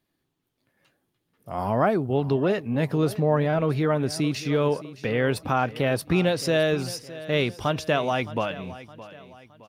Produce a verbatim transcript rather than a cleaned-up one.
All right, we'll do it. Nicholas Moriano here on the C H G O Bears podcast. Peanut says, hey, punch that like button.